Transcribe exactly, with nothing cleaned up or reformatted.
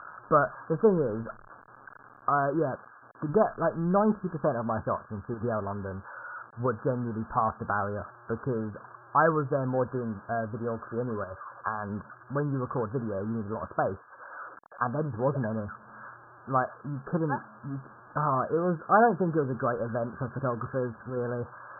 But the thing is, uh, yeah, to get like ninety percent of my shots in C D L London would genuinely pass the barrier, because I was there more doing uh, videography anyway, and when you record video, you need a lot of space, and there just wasn't any. Like, you couldn't, you, uh, it was, I don't think it was a great event for photographers, really.